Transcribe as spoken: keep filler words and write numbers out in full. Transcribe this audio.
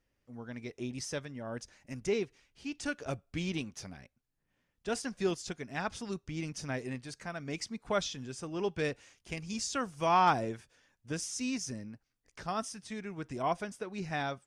and we're going to get eighty-seven yards. And Dave, he took a beating tonight. Justin Fields took an absolute beating tonight, and it just kind of makes me question just a little bit, can he survive the season constituted with the offense that we have